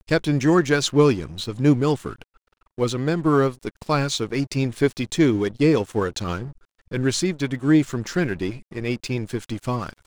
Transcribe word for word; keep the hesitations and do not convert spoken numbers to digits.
Captain George S. Williams of New Milford was a member of the class of eighteen fifty-two at Yale for a time and received a degree from Trinity in eighteen fifty-five.